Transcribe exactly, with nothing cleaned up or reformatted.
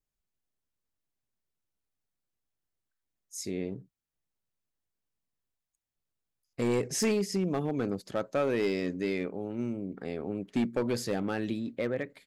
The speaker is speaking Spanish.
Sí. Eh, sí, sí, más o menos. Trata de, de un, eh, un tipo que se llama Lee Everett,